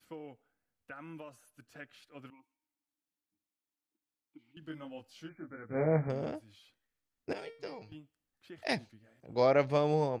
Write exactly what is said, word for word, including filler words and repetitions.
von dem, was der Text oder der Schreiber noch schreiben über den Uhum. Ist. Não, então. É. Agora vamos